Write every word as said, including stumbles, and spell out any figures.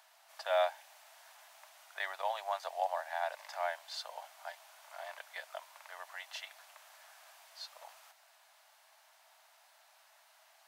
uh, they were the only ones that Walmart had at the time, so I, I ended up getting them. They were pretty cheap. So